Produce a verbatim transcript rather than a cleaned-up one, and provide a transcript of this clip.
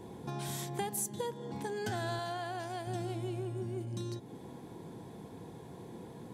that split the night.